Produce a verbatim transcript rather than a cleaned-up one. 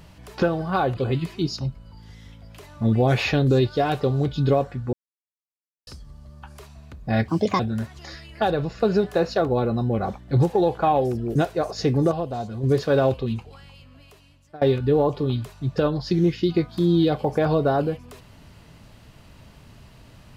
tão raro, então é difícil. Não vou achando aí que ah, tem um monte de drop bom. É complicado, né? Cara, eu vou fazer o teste agora, na moral. Eu vou colocar o... Na segunda rodada, vamos ver se vai dar auto-win. Aí, deu auto-win. Então significa que a qualquer rodada